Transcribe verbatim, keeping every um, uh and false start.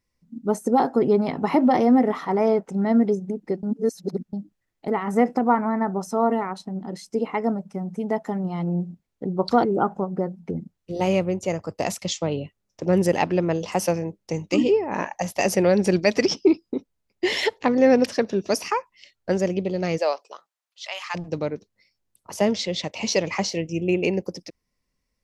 بس بقى كو- يعني بحب ايام الرحلات، الميموريز دي كانت بالنسبه لي. العذاب طبعا وانا بصارع عشان اشتري حاجه من الكانتين، ده كان يعني البقاء الاقوى بجد يعني. لا يا بنتي، انا كنت اذكى شويه. كنت بنزل قبل ما الحصه تنتهي، استأذن وانزل بدري قبل ما ندخل في الفسحه، انزل اجيب اللي انا عايزاه واطلع. مش اي حد برضه. اصل أنا مش مش هتحشر الحشر دي ليه؟ لان كنت